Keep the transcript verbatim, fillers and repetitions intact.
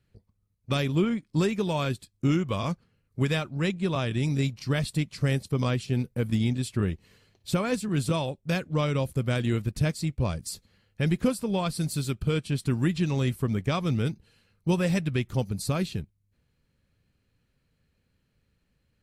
They legalised Uber without regulating the drastic transformation of the industry. So as a result, that wrote off the value of the taxi plates. And because the licences are purchased originally from the government, well, there had to be compensation.